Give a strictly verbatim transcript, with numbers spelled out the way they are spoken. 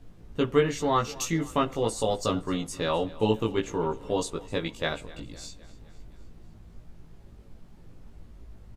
The British launched two frontal assaults on Breed's Hill, both of which were repulsed with heavy casualties.